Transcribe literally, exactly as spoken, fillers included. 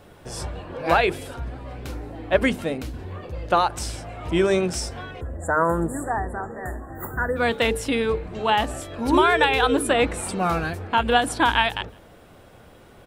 Life. Everything. Thoughts, feelings, sounds. You guys out there. Happy birthday to Wes. Tomorrow night on the sixth. Tomorrow night. Have the best time. I, I